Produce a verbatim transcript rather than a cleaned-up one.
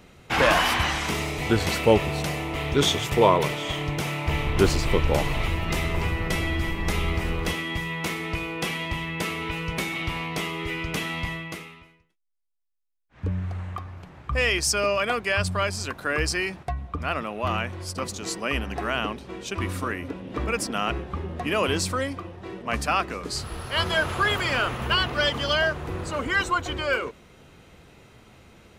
Best. This is focused. This is flawless. This is football. Hey, so I know gas prices are crazy, and I don't know why. Stuff's just laying in the ground. Should be free, but it's not. You know what is free? My tacos. And they're premium, not regular. So here's what you do.